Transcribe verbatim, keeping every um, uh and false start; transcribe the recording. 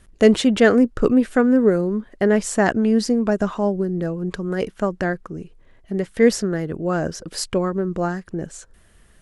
Then she gently put me from the room, and I sat musing by the hall window until night fell darkly, and a fearsome night it was, of storm and blackness.